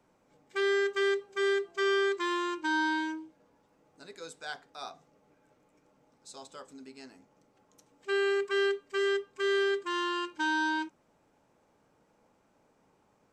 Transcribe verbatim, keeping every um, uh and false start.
Then it goes back up. So I'll start from the beginning.